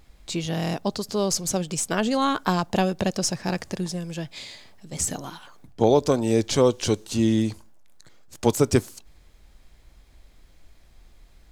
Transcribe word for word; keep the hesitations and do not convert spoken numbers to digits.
Čiže o toto som sa vždy snažila a práve preto sa charakterizujem, že veselá. Bolo to niečo, čo ti v podstate v